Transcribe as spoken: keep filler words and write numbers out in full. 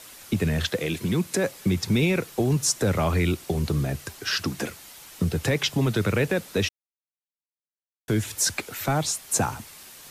In den nächsten elf Minuten mit mir und der Rahel und dem Matt Studer. Und der Text, wo wir darüber reden, das ist fünfzig Vers zehn.